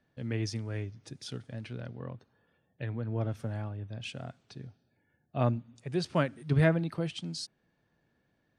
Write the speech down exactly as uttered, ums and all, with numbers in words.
amazing way to sort of enter that world. And when what a finale of that shot, too. Um, at this point, do we have any questions?